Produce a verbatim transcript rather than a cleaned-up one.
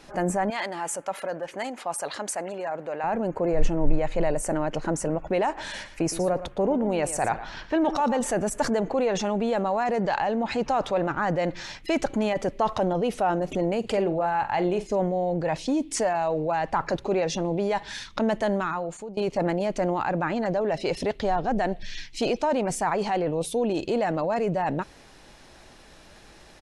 تنزانيا أنها ستفرض اثنين فاصلة خمسة مليار دولار من كوريا الجنوبية خلال السنوات الخمس المقبلة في صورة قروض ميسرة. في المقابل ستستخدم كوريا الجنوبية موارد المحيطات والمعادن في تقنية الطاقة النظيفة مثل النيكل والليثوموغرافيت. وتعقد كوريا الجنوبية قمة مع وفود ثمانية وأربعين دولة في إفريقيا غدا في إطار مساعيها للوصول إلى موارد